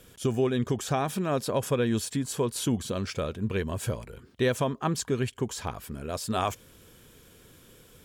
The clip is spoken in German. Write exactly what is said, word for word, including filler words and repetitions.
Sowohl in Cuxhaven als auch vor der Justizvollzugsanstalt in Bremervörde. Der vom Amtsgericht Cuxhaven erlassene Haft